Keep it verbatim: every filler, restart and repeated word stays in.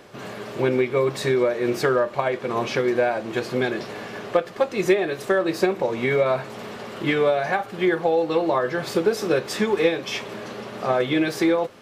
when we go to uh, insert our pipe, and I'll show you that in just a minute. But to put these in, it's fairly simple. You uh, you uh, have to do your hole a little larger. So this is a two inch uh, Uniseal.